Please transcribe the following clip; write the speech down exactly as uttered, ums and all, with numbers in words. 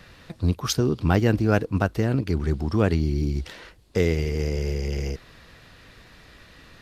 Nik uste dut, maila handi batean geure buruari e,